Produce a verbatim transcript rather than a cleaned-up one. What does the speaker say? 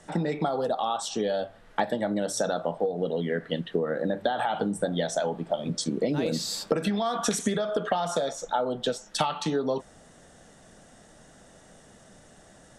I can make my way to Austria. I think I'm going to set up a whole little European tour. And if that happens, then yes, I will be coming to England. Nice. But if you want to speed up the process, I would just talk to your local